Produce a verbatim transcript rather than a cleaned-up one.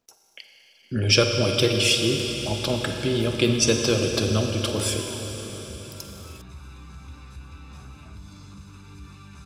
Le Japon est qualifié en tant que pays organisateur et tenant du trophée.